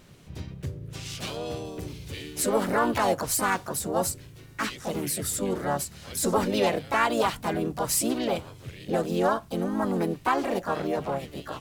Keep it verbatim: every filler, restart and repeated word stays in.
Su voz ronca de cosaco, su voz áspera en susurros, su voz libertaria hasta lo imposible, lo guió en un monumental recorrido poético.